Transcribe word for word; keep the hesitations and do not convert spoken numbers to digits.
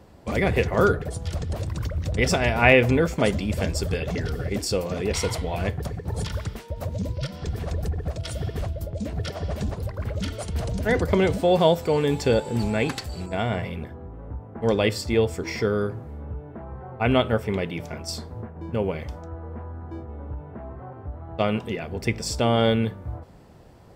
Well, I got hit hard. I guess I, I have nerfed my defense a bit here, right? So I guess that's why. Alright, we're coming at full health going into night nine. More lifesteal for sure. I'm not nerfing my defense. No way. Stun, yeah, we'll take the stun.